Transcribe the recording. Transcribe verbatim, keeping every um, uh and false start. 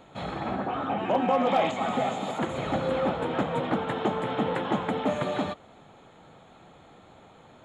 Bump on the bass.